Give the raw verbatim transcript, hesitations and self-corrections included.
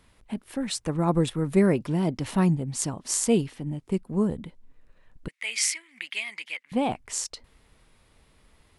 At first the robbers were very glad to find themselves safe in the thick wood, but they soon began to get vexed.